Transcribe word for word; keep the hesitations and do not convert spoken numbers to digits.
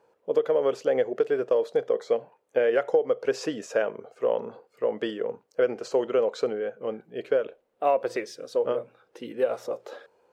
Och då kan man väl slänga ihop ett litet avsnitt också. Eh, jag kommer precis hem från, från bion. Jag vet inte, såg du den också nu i, ikväll? Ja, precis. Jag såg ja. den tidigare så att...